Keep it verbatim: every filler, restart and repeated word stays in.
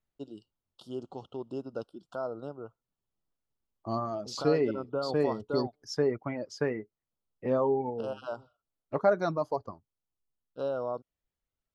Ele, que ele cortou o dedo daquele cara, lembra? Ah, Um cara sei, grandão, sei, aquele, fortão. sei, conhe, sei. É o. É, É o cara grandão fortão. é, o